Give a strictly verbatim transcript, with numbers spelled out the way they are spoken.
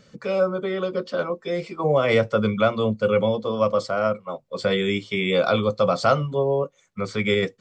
Nunca me pegué la cachada, nunca dije como, ay, ya está temblando, un terremoto va a pasar, no. O sea, yo dije, algo está pasando, no sé qué